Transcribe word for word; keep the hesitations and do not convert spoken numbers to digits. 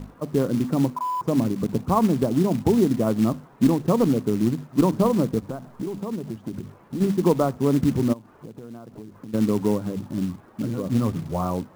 out there and become a somebody. But the problem is that we don't bully the guys enough. We don't tell them that they're losers. We don't tell them that they're fat. We don't tell them that they're stupid. You need to go back to letting people know that they're inadequate, and then they'll go ahead and mess you know, up. You know what's wild?